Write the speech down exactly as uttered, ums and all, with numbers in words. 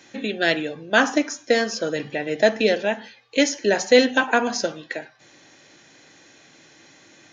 El primario más extenso del planeta Tierra es la selva amazónica.